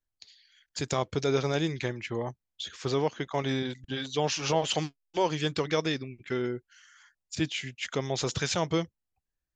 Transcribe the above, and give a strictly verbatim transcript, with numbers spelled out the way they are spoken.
Tu sais, t'as un peu d'adrénaline quand même, tu vois. Parce qu'il faut savoir que quand les, les gens gens sont morts, ils viennent te regarder. Donc, euh, tu sais, tu, tu commences à stresser un peu.